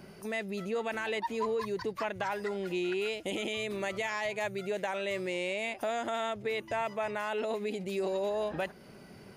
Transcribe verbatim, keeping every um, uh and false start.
मैं वीडियो बना लेती हूँ, यूट्यूब पर डाल दूंगी। मजा आएगा वीडियो डालने में। हाँ हाँ बेटा बना लो वीडियो।